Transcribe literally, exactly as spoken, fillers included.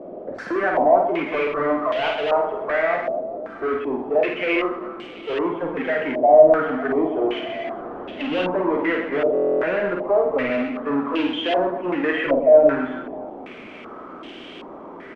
We have a marketing program called Appalachia Proud, which is dedicated to Eastern Kentucky farmers and producers. And one thing we did, we ran the program to include seventeen additional farmers